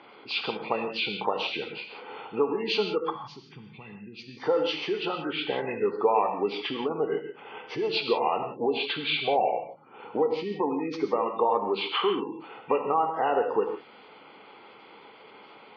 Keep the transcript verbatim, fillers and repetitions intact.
complaints and questions. The reason the prophet complained is because his understanding of God was too limited. His God was too small. What he believed about God was true, but not adequate